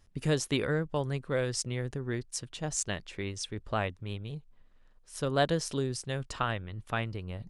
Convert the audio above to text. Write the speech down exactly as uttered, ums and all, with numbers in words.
"Because the herb only grows near the roots of chestnut trees," replied Mimi. "So let us lose no time in finding it."